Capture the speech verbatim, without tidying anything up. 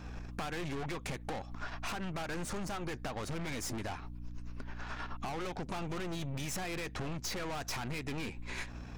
발을 요격했고 한 발은 손상됐다고 설명했습니다. 아울러 국방부는 이 미사일의 동체와 잔해 등이